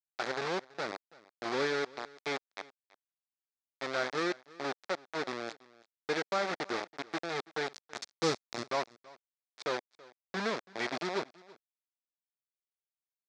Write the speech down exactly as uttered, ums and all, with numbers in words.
I have an old friend, a lawyer in Cambridge, and I heard from his testimony that if I were to go, he'd give me a place to disclose the results. So, who knows, maybe he would.